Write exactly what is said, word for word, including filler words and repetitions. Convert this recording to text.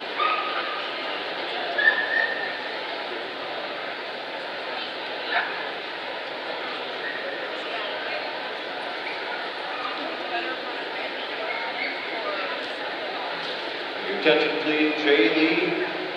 Attention please, Jay Lee.